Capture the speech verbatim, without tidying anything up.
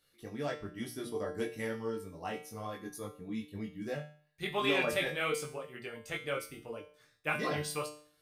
can we like produce this with our good cameras and the lights and all that good stuff? Can we can we do that? People need you know, to like take that. notes of what you're doing. Take notes, people. Like that's yeah. what you're supposed to.